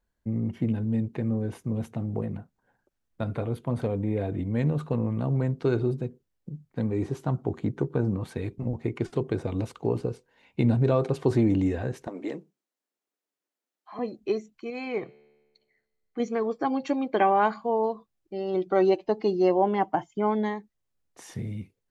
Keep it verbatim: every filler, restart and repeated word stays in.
mm, finalmente no es, no es tan buena. Tanta responsabilidad y menos con un aumento de esos de, te me dices tan poquito, pues no sé, como que hay que sopesar las cosas. ¿Y no has mirado otras posibilidades también? Ay, es que, pues me gusta mucho mi trabajo, el proyecto que llevo me apasiona, Sí.